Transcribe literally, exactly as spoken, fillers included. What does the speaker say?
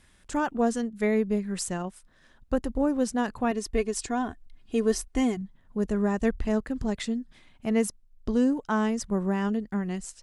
Trot wasn't very big herself, but the boy was not quite as big as Trot. He was thin, with a rather pale complexion, and his blue eyes were round and earnest.